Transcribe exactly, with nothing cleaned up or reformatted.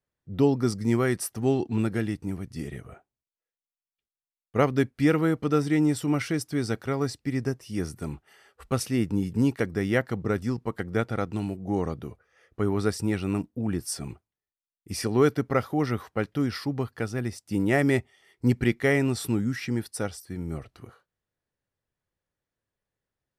долго сгнивает ствол многолетнего дерева. Правда, первое подозрение сумасшествия закралось перед отъездом, в последние дни, когда Якоб бродил по когда-то родному городу, по его заснеженным улицам, и силуэты прохожих в пальто и шубах казались тенями, непрекаянно снующими в царстве мертвых.